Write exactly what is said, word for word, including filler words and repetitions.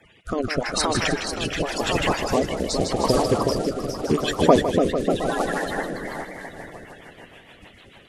Contrast contrast quite quite quite